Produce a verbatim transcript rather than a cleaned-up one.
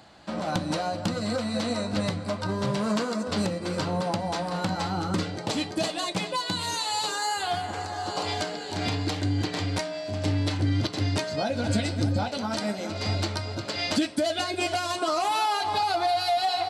जिथे रंग दानो तवे